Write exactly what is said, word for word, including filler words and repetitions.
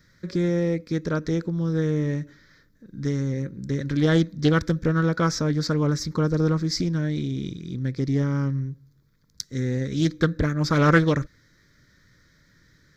que, que traté como de, de, de en realidad llegar temprano a la casa. Yo salgo a las cinco de la tarde de la oficina y, y me quería eh, ir temprano, o sea, a la hora que corresponde.